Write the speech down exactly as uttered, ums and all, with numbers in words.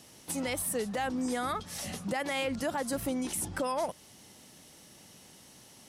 Inès d'Amiens, d'Anaël de Radio Phoenix Caen.